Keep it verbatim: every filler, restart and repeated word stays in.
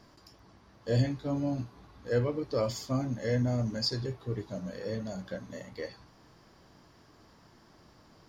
އެހެންކަމުން އެވަގުތު އައްފާން އޭނާއަށް މެސެޖެއް ކުރިކަމެއް އޭނާއަކަށް ނޭނގެ